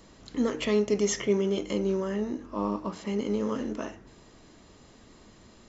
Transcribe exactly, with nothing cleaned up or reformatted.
not trying to discriminate anyone or offend anyone, but